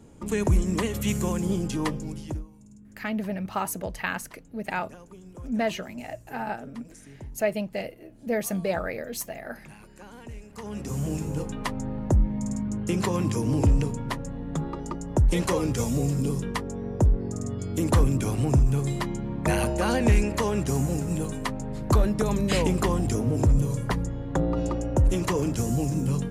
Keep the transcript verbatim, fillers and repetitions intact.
Kind of an impossible task without measuring it. Um, so I think that there are some barriers there.